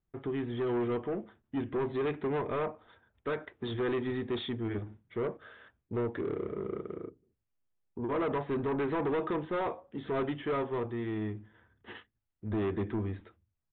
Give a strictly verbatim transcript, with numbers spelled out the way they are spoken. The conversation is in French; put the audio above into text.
un touriste vient au Japon, il pense directement à, tac, je vais aller visiter Shibuya, tu vois. Donc, euh, voilà, dans ces, dans des endroits comme ça, ils sont habitués à avoir des, des, des touristes.